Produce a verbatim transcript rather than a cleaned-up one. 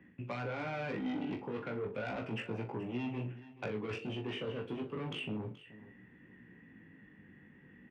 parar e colocar meu prato, de fazer comida. Aí eu gosto de deixar já tudo prontinho.